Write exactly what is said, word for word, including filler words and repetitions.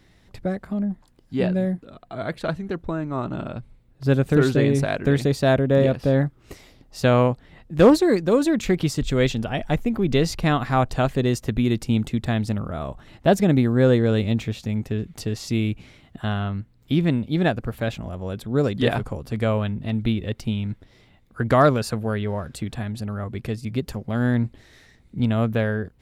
back, Connor? Yeah. There? Uh, actually, I think they're playing on uh, Is it a Thursday, Thursday and Saturday? Thursday, Saturday yes. up there. So those are those are tricky situations. I, I think we discount how tough it is to beat a team two times in a row. That's going to be really, really interesting to to see. Um, even even at the professional level, it's really difficult yeah. to go and, and beat a team regardless of where you are two times in a row, because you get to learn, you know, their